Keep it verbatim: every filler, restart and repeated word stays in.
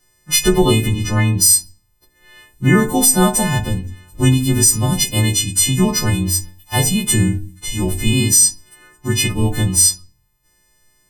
to believe in your dreams. Miracles start to happen when you give as much energy to your dreams as you do to your fears. Richard Wilkins.